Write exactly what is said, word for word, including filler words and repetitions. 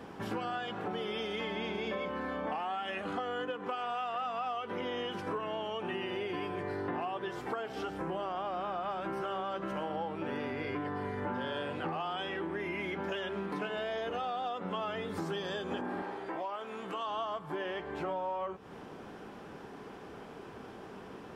Like me, I heard about his groaning, of his precious blood's atoning. Then I repented of my sin, won the victory.